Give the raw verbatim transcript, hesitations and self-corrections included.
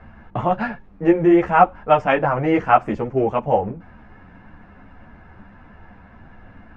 อ๋อยินดีครับเราใช้ดาวนี่ครับสีชมพูครับผม